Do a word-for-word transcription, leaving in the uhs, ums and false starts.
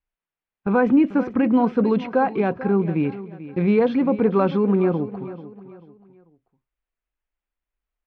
Возница спрыгнул с облучка и открыл дверь. Вежливо предложил мне руку.